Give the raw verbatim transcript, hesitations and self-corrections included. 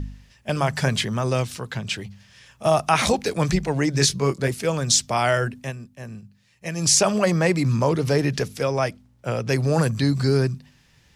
and my country, my love for country. Uh, I hope that when people read this book, they feel inspired and and and in some way maybe motivated to feel like uh, they want to do good.